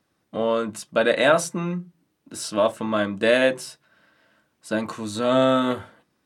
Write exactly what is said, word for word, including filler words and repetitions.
Und bei der ersten, das war von meinem Dad, sein Cousin,